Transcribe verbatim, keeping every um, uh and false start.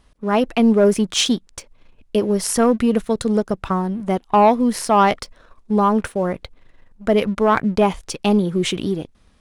ripe and rosy-cheeked. It was so beautiful to look upon that all who saw it longed for it, but it brought death to any who should eat it.